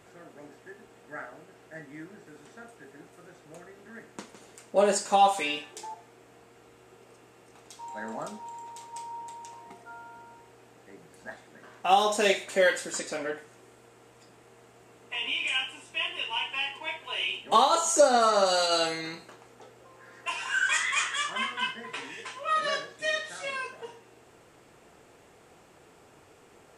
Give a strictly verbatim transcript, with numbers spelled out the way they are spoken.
are roasted, ground, and used as a substitute for this morning drink. What is coffee? Player one? Exactly. I'll take carrots for six hundred. And he got suspended like that quickly. Awesome!